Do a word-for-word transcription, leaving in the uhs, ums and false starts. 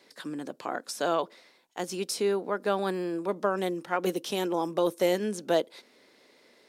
coming to the park. So as you two, we're going, we're burning probably the candle on both ends, but